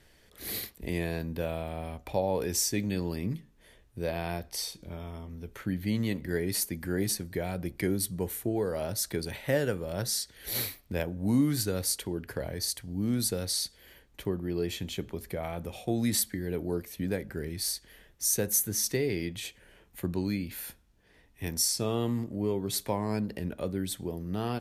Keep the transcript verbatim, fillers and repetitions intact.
And uh, Paul is signaling that um, the prevenient grace, the grace of God that goes before us, goes ahead of us, that woos us toward Christ, woos us toward relationship with God, the Holy Spirit at work through that grace, sets the stage for belief. And some will respond and others will not.